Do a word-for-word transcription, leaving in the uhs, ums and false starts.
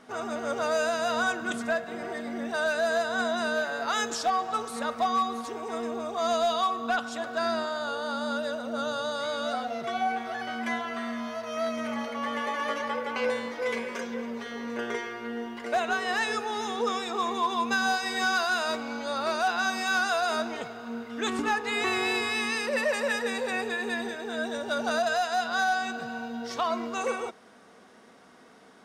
Lütfedin şanlık sefası bəxşeden Belaya uyumayan lütfedin şanlık